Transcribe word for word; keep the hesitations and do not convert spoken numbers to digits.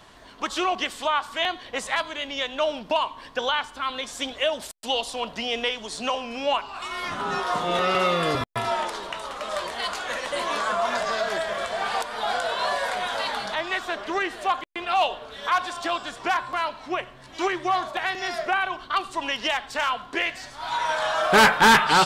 But you don't get fly, fam. It's evident he a known bump. The last time they seen ill floss on D N A was known one. Mm. And this a three fucking oh. I just killed this background quick. Three words to end this battle. I'm from the Yak Town, bitch.